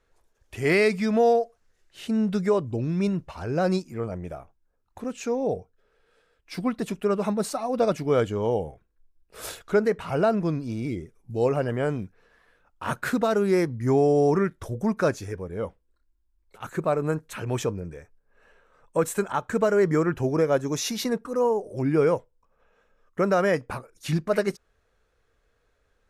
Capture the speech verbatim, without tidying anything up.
대규모 힌두교 농민 반란이 일어납니다. 그렇죠. 죽을 때 죽더라도 한번 싸우다가 죽어야죠. 그런데 반란군이 뭘 하냐면 아크바르의 묘를 도굴까지 해버려요. 아크바르는 잘못이 없는데. 어쨌든 아크바르의 묘를 도굴해가지고 시신을 끌어올려요. 그런 다음에 길바닥에